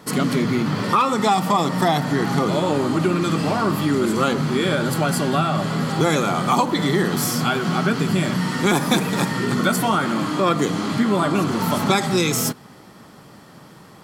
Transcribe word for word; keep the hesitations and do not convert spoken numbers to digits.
I'm J B. I'm the Godfather Craft Beer Cody. Oh, we're doing another bar review. That's right. Yeah, that's why it's so loud. Very loud. I hope you can hear us. I, I bet they can. But that's fine, though. Oh, good. People are like, we don't give a fuck. Back to this.